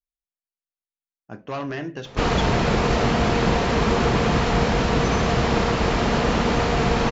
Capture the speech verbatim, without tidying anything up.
Actualment és professor.